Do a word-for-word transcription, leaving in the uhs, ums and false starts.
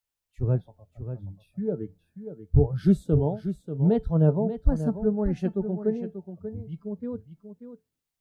tu restes, tu restes dessus avec, avec, pour justement, justement mettre en avant, mettre pas en simplement avant, les châteaux qu'on connaît, les châteaux qu'on connaît, vicomtes et autres, vicomtes et autres.